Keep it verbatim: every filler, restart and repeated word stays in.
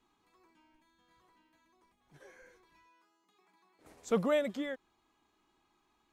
So Granite Gear